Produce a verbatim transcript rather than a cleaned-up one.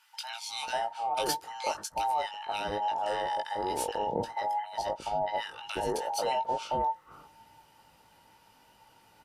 diese Experience gefunden äh, ist Tuberkulose äh, und Resistenzen.